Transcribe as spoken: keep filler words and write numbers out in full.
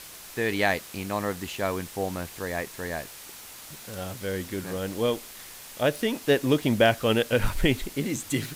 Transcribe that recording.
thirty-eight in honour of the show Informer three eight three eight. Ah, very good, yeah. Ryan. Well, I think that looking back on it, I mean, it is difficult.